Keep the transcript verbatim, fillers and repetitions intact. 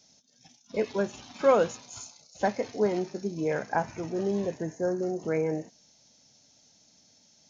It was Prost's second win for the year after winning the Brazilian Grand